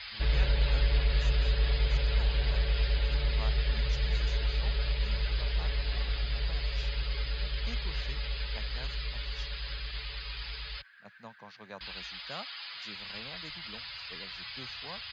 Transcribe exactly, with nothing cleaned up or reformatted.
Maintenant, quand je regarde le résultat, j'ai vraiment des doublons. C'est-à-dire que j'ai deux fois